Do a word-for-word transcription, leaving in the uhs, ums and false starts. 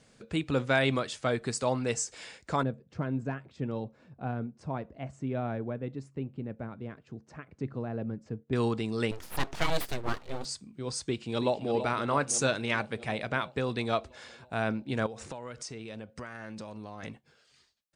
People are very much focused on this kind of transactional um, type S E O, where they're just thinking about the actual tactical elements of building links. You're, you're speaking a lot more about, and I'd certainly advocate about building up, um, you know, authority and a brand online.